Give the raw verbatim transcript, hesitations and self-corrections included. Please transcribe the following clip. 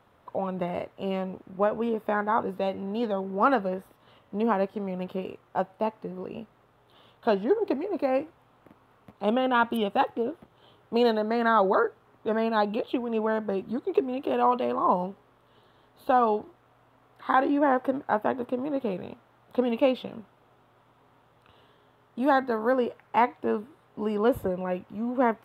on that. And what we have found out is that neither one of us knew how to communicate effectively. Because you can communicate. It may not be effective, meaning it may not work. It may not get you anywhere, but you can communicate all day long. So how do you have com- effective communicating? Communication? You have to really actively listen. Like, you have